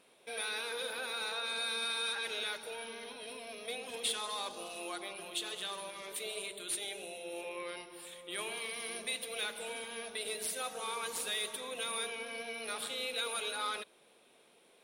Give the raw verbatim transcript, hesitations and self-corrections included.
ماء لكم منه شراب ومنه شجر فيه تسيمون ينبت لكم به الزرع والزيتون والنخيل والأعناب